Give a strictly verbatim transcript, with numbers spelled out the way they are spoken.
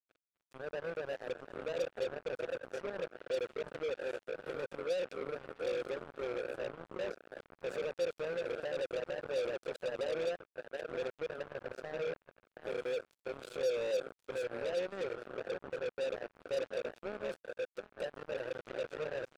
nuevamente a recuperar nuestra relación, por ejemplo, en los lugares tuvimos veinte familias, hace catorce años que estaban reclamando el acceso al área, me refiero al año pasado, entonces, con el lugar de negro, me pregunto de todas las relaciones, también de las verificaciones